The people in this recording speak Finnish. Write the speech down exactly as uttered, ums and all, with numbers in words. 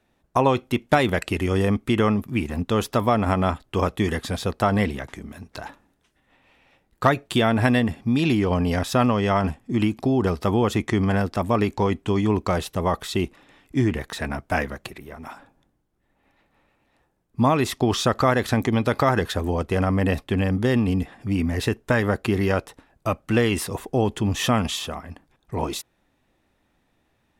aloitti päiväkirjojen pidon viidentoista vanhana tuhatyhdeksänsataaneljäkymmentä. Kaikkiaan hänen miljoonia sanojaan yli kuudelta vuosikymmeneltä valikoitui julkaistavaksi yhdeksänä päiväkirjana. Maaliskuussa kahdeksankymmentäkahdeksanvuotiaana menehtyneen Bennin viimeiset päiväkirjat A Place of Autumn Sunshine loisti.